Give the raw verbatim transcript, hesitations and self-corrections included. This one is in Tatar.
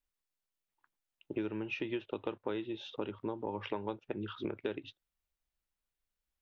Егерменче йөз татар поэзиясе тарихына багышланган фәнни хезмәтләр истә.